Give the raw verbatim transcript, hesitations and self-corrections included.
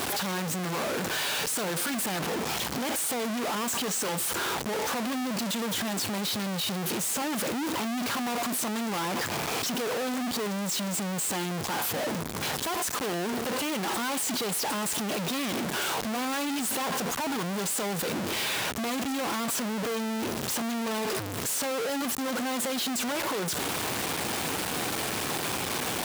times in a row. So, for example, let's say you ask yourself what problem the Digital Transformation Initiative is solving, and you come up with something like to get all employees using the same platform. That's cool, but then I suggest asking again, why is that the problem you're solving? Maybe your answer will be something like, so all of the organisation's records